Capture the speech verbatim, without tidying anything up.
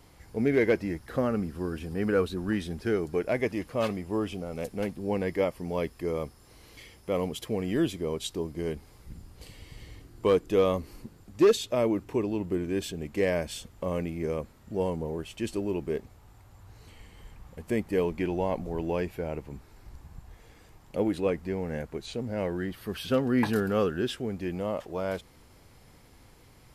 Well, maybe I got the economy version. Maybe that was the reason too. But I got the economy version on that. The one I got from like uh, about almost twenty years ago. It's still good. But uh, this, I would put a little bit of this in the gas on the uh, lawnmowers, just a little bit. I think they'll get a lot more life out of them. I always like doing that, but somehow, for some reason or another, this one did not last.